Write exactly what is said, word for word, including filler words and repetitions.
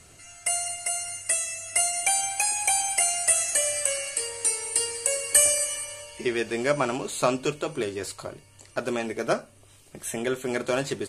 ఈ విధంగా మనము సంతూర్తో ప్లే చేసుకోవాలి. అర్థమైంది కదా? సింగిల్ ఫింగర్ తోనే చూపిస్తాను.